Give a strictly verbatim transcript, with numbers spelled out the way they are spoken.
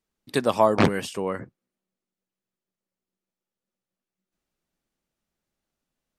To the hardware store.